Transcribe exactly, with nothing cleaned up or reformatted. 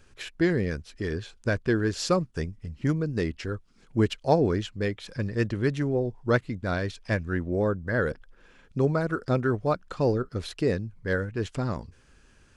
Experience is that there is something in human nature which always makes an individual recognize and reward merit, no matter under what color of skin merit is found.